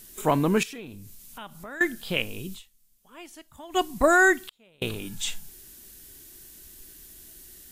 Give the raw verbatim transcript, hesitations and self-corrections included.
from the machine. A bird cage? Why is it called a bird cage?